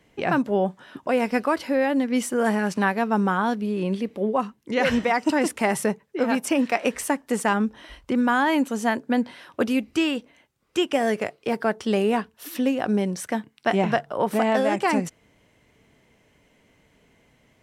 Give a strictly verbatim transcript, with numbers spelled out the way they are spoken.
ja. man bruger. Og jeg kan godt høre, når vi sidder her og snakker, hvor meget vi egentlig bruger ja. en værktøjskasse. ja. Og vi tænker eksakt det samme. Det er meget interessant, men, og det er jo det, det gad jeg godt lære flere mennesker. Hva, ja. hva, og for adgang